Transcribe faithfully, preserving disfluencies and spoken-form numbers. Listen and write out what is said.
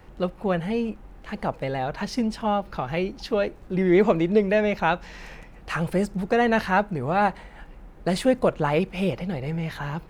รบกวนให้ถ้ากลับไปแล้วถ้าชื่นชอบขอให้ช่วยรีวิวให้ผมนิดนึงได้ไหมครับทาง Facebook ก็ได้นะครับหรือว่าและช่วยกดไลค์เพจให้หน่อยได้ไหมครับ